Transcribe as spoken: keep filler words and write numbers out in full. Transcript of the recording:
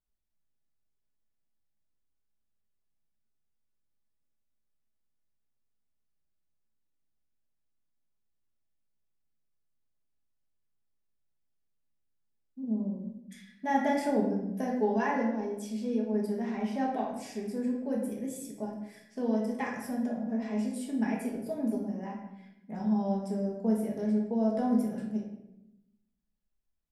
嗯，那但是我们在国外的话，其实也我觉得还是要保持就是过节的习惯，所以我就打算等会儿还是去买几个粽子回来，然后就过节的时候，过端午节的时候可以。